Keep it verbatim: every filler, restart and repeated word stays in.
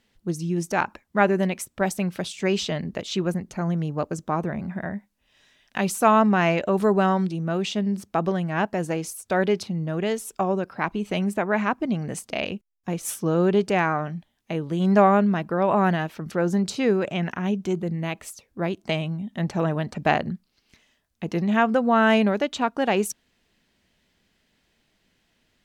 was used up, rather than expressing frustration that she wasn't telling me what was bothering her. I saw my overwhelmed emotions bubbling up as I started to notice all the crappy things that were happening this day. I slowed it down. I leaned on my girl Anna from Frozen two, and I did the next right thing until I went to bed. I didn't have the wine or the chocolate ice.